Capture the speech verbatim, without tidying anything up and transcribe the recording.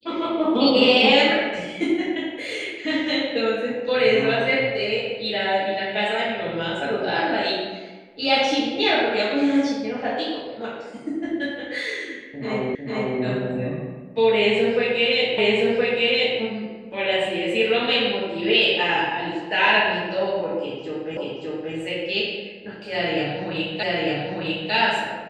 Bien. Entonces, por eso acepté ir a, ir a casa de mi mamá a saludarla y, y a chismear, porque ya ponían a chismear un ratico, mi amor. En- Entonces, por eso fue que, por eso fue que, mm, por así decirlo, me motivé a a alistarme y todo, porque yo pensé que nos quedaríamos muy en casa.